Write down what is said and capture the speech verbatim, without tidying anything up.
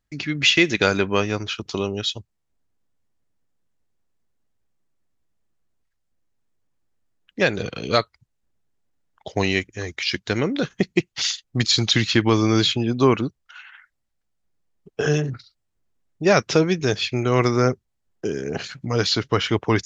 gibi bir şeydi galiba yanlış hatırlamıyorsam. Yani ya, Konya yani küçük demem de bütün Türkiye bazında düşünce doğru. Ee, Ya tabii de şimdi orada e, maalesef başka